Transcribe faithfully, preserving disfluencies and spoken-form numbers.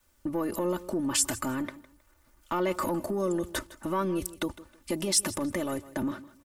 Voi olla kummastakaan. Alec on kuollut, vangittu ja Gestapon teloittama.